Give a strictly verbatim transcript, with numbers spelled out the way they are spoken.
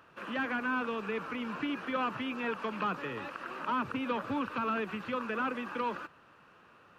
Y ha ganado de principio a fin el combate. Ha sido justa la decisión del árbitro.